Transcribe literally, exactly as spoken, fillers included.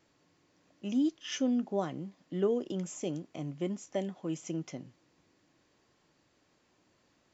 Lee Choon Guan, Low Ing Sing and Vincent Hoisington